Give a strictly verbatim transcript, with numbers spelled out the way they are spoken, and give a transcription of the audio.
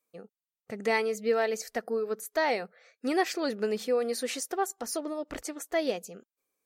Когда они сбивались в такую вот стаю, не нашлось бы на Хионе существа, способного противостоять им.